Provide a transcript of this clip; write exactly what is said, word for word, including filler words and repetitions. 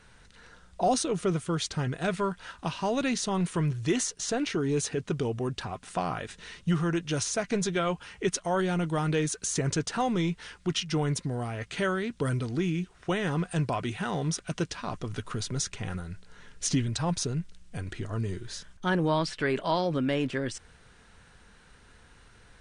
Also, for the first time ever, a holiday song from this century has hit the Billboard Top five. You heard it just seconds ago. It's Ariana Grande's Santa Tell Me, which joins Mariah Carey, Brenda Lee, Wham, and Bobby Helms at the top of the Christmas canon. Stephen Thompson, N P R News. On Wall Street, all the majors